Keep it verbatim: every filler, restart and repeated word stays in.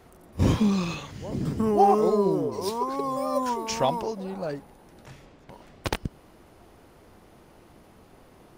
Whoa. Trampled you like.